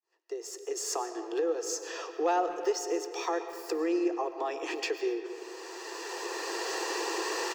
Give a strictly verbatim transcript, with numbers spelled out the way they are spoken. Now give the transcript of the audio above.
This is Simon Lewis. Well, this is part three of my interview.